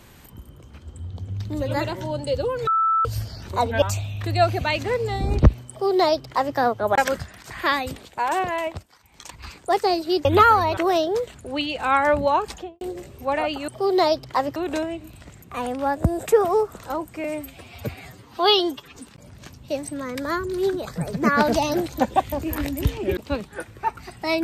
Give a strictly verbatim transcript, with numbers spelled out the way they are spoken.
चलो मेरा फोन दे दो क्योंकि okay bye good night good night अभी कहो हाय हाय What are you now doing? We are walking. What are you? Good night. Are you doing? I am walking too. Okay. Wink. Here's my mommy. Right now again.